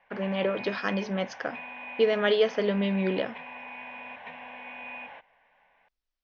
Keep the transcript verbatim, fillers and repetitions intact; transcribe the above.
jardinero Johannes Metzger y de María Salome Müller.